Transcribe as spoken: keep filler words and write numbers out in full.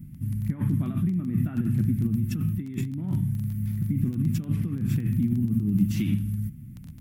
che occupa la prima metà del capitolo diciottesimo, capitolo diciotto, versetti uno dodici.